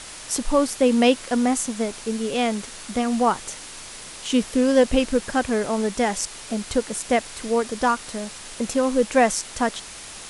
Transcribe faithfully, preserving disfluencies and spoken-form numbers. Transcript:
Suppose they make a mess of it in the end, then what? She threw the paper cutter on the desk and took a step toward the doctor until her dress touched